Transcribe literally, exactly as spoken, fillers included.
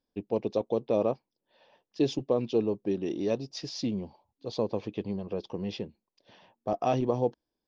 Ripoto tsa kotara tse supang tswelopele ya ditshisinyo tsa South African Human Rights Commission. Baahi ba